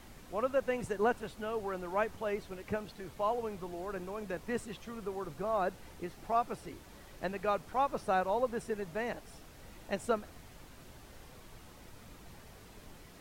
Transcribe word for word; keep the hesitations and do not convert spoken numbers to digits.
One of the things that lets us know we're in the right place when it comes to following the Lord and knowing that this is truly the Word of God is prophecy. And that God prophesied all of this in advance. And some